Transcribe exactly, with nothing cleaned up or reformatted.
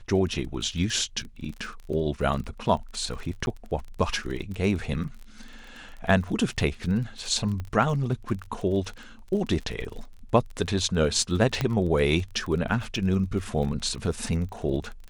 Georgie was used to eat all round the clock, so he took what Buttery gave him, and would have taken some brown liquid called Audit Ale, but that his nurse led him away to an afternoon performance of a thing called